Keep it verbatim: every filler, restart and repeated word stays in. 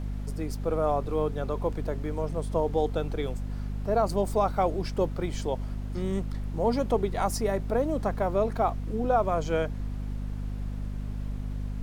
z prvého a druhého dňa dokopy, tak by možno z toho bol ten triumf. Teraz vo Flachau už to prišlo. Mm, môže to byť asi aj pre ňu taká veľká úľava, že